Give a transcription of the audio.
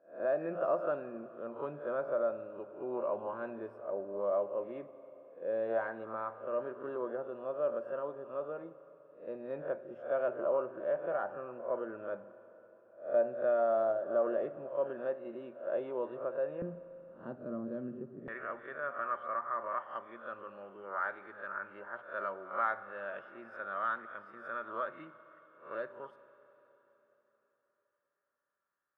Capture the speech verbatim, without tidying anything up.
ان انت اصلا ان كنت مثلا دكتور او مهندس او او طبيب، يعني مع احترامي لكل وجهات النظر، بس انا وجهة نظري ان انت بتشتغل في الاول وفي الاخر عشان المقابل المادي. فانت لو لقيت مقابل مادي ليك في اي وظيفة تانية حتى لو هتعمل شيفت كارير او كده، فانا بصراحة برحب جدا بالموضوع، عادي جدا عندي. حتى لو بعد عشرين سنة وعندي خمسين سنة دلوقتي ولقيت فرصة